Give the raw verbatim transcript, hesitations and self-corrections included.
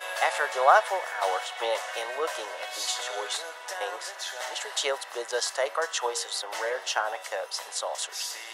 After a delightful hour spent in looking at these choice things, Mister Childs bids us take our choice of some rare china cups and saucers.